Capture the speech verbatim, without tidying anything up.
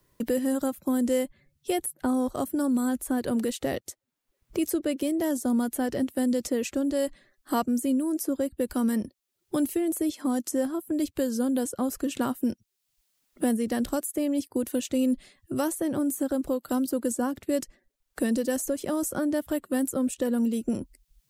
Liebe Hörerfreunde, jetzt auch auf Normalzeit umgestellt. Die zu Beginn der Sommerzeit entwendete Stunde haben Sie nun zurückbekommen und fühlen sich heute hoffentlich besonders ausgeschlafen. Wenn Sie dann trotzdem nicht gut verstehen, was in unserem Programm so gesagt wird, könnte das durchaus an der Frequenzumstellung liegen.